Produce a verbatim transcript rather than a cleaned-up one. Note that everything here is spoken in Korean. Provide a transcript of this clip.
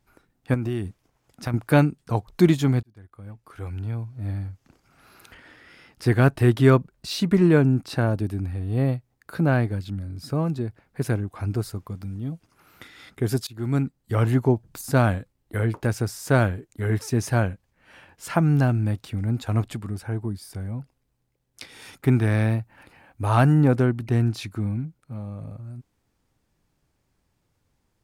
현디 잠깐 넋두리 좀 해도 될까요? 그럼요. 예. 제가 대기업 십일 년 차 되던 해에 큰아이 가지면서 이제 회사를 관뒀었거든요. 그래서 지금은 열일곱 살, 열다섯 살, 열세 살 삼남매 키우는 전업주부로 살고 있어요. 근데 마흔여덟이 된 지금 어,